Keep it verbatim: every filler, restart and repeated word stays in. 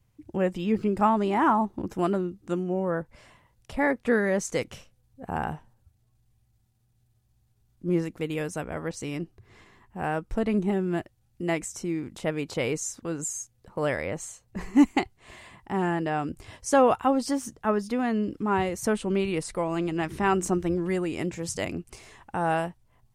with You Can Call Me Al, with one of the more characteristic uh, music videos I've ever seen. Uh, putting him next to Chevy Chase was hilarious. And um, so I was just, I was doing my social media scrolling and I found something really interesting. Uh,